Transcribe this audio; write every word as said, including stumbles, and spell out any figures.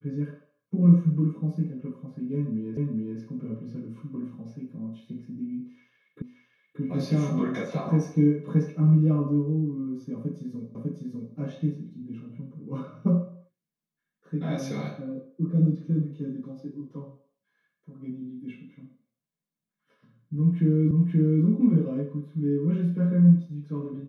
plaisir pour le football français qu'un club français gagne, mais est-ce, mais est-ce qu'on peut appeler ça le football français quand tu sais que c'est des... Que, que, ouais, que c'est, un, c'est presque, presque un milliard d'euros, euh, c'est, en, fait, ils ont, en fait, ils ont acheté cette Ligue des Champions pour voir. Très ouais, c'est vrai. Euh, aucun autre club qui a dépensé autant pour gagner une Ligue des Champions. Donc, euh, donc, euh, donc on verra, écoute. Mais moi j'espère quand même une petite victoire de l'Inter.